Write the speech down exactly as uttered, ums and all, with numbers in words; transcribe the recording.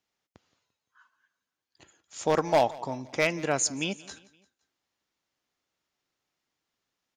Formò con Kendra Smith